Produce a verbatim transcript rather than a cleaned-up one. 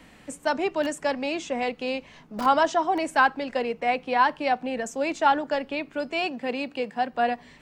सभी पुलिसकर्मी शहर के भामाशाहों ने साथ मिलकर ये तय किया कि अपनी रसोई चालू करके प्रत्येक गरीब के घर पर